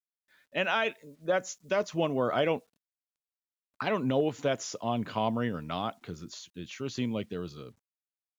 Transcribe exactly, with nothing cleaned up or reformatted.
And I that's that's one where I don't I don't know if that's on Comrie or not, because it's it sure seemed like there was a